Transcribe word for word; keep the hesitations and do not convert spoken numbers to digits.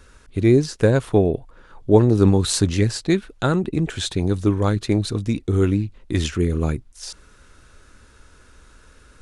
It is, therefore, one of the most suggestive and interesting of the writings of the early Israelites.